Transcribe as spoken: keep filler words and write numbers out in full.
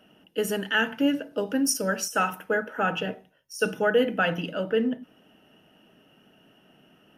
is an active open-source software project supported by the Open